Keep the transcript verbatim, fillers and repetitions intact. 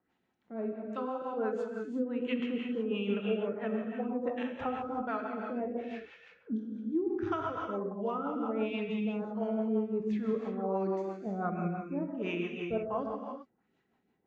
right? Thought was really interesting, or and wanted to talk about is that you cover a wide range, not only throughout um, decades, but also